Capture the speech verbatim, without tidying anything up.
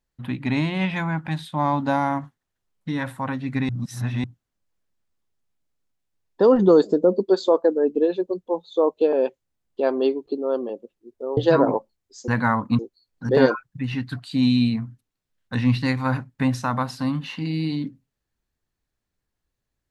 tua igreja ou é pessoal da que é fora de igreja? Gente? Tem os dois, tem tanto o pessoal que é da igreja quanto o pessoal que é, que é amigo que não é membro. Então, em Então, geral, assim, legal. Então, bem, eu acredito que a gente deve pensar bastante